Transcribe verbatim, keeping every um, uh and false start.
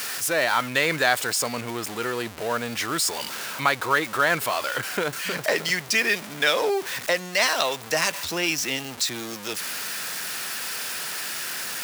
Say, I'm named after someone who was literally born in Jerusalem. My great-grandfather. And you didn't know? And now that plays into the